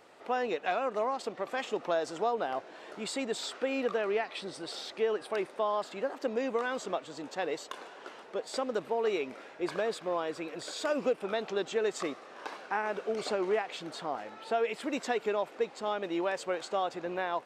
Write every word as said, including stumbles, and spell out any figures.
Playing it. Now, there are some professional players as well now. You see the speed of their reactions, the skill, it's very fast. You don't have to move around so much as in tennis, but some of the volleying is mesmerising and so good for mental agility and also reaction time. So it's really taken off big time in the U S where it started, and now